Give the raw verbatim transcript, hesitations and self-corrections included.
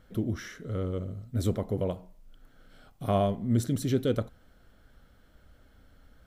tu už e, nezopakovala. A myslím si, že to je tak.